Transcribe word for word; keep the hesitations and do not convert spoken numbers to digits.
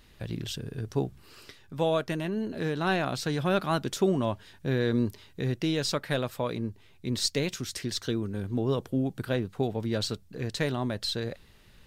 på. Hvor den anden øh, lejr altså i højere grad betoner øh, det, jeg så kalder for en, en statustilskrivende måde at bruge begrebet på, hvor vi altså øh, taler om, at øh,